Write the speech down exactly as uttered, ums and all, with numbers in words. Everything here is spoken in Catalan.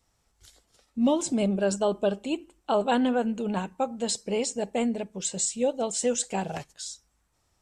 Molts membres del partit el van abandonar poc després de prendre possessió dels seus càrrecs.